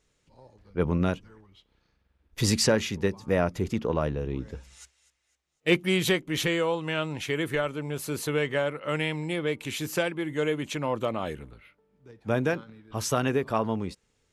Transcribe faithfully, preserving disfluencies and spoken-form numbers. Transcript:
Ve bunlar fiziksel şiddet veya tehdit olaylarıydı. Ekleyecek bir şey olmayan şerif yardımcısı Sweger önemli ve kişisel bir görev için oradan ayrılır. Benden hastanede kalmamı istedi.